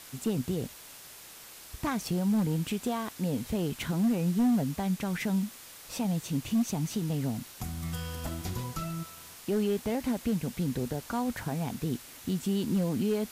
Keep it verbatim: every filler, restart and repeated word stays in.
旗舰店。大学睦邻之家免费成人英文班招生，下面请听详细内容。由于德尔塔变种病毒的高传染力以及纽约